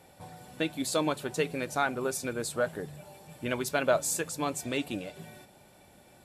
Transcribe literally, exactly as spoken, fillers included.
Thank you so much for taking the time to listen to this record. You know, we spent about six months making it.